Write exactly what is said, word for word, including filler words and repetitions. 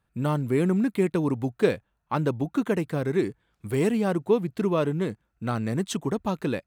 நான் வேணும்னு கேட்ட ஒரு புக்க அந்த புக்கு கடைக்காரரு வேற யாருக்கோ வித்துருவாருன்னு நான் நனைச்சு கூட பாக்கல.